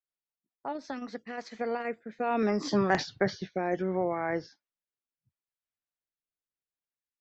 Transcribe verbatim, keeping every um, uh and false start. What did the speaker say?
All songs are part of a live performance unless specified otherwise.